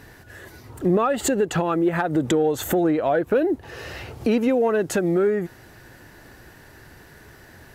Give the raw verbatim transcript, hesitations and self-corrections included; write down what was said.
Most of the time you have the doors fully open. If you wanted to move